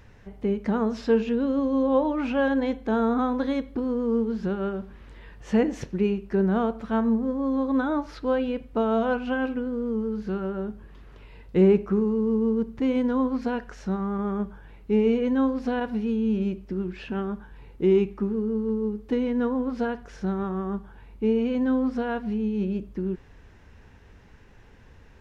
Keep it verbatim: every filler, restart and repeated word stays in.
Quand ce jour, ô jeune et tendre épouse, s'explique notre amour, n'en soyez pas jalouse. Écoutez nos accents et nos avis touchants, écoutez nos accents et nos avis touchants.